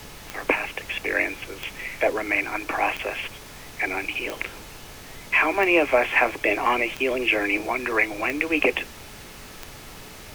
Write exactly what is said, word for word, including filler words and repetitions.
our past experiences that remain unprocessed and unhealed. How many of us have been on a healing journey wondering, when do we get to